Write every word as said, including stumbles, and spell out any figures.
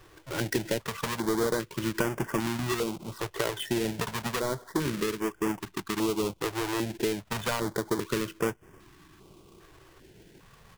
anche il fatto solo di vedere così tante famiglie affacciarsi al Borgo di Grazia, un albergo che in questo periodo ovviamente esalta quello che è l'aspetto